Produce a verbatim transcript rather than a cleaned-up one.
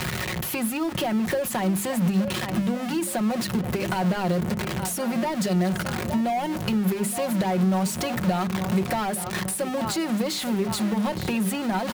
ਫਿਜ਼ੀਓਕੈਮੀਕਲ sciences ਦੀ ਡੂੰਘੀ ਸਮਝ ਉੱਤੇ ਆਧਾਰਿਤ ਸੁਵਿਧਾਜਨਕ ਨੌਨ ਇਨਵੇਸਿਵ ਡਾਇਗਨੋਸਟਿਕ ਦਾ ਵਿਕਾਸ ਸਮੁੱਚੇ ਵਿਸ਼ਵ ਵਿੱਚ ਬਹੁਤ ਤੇਜ਼ੀ ਨਾਲ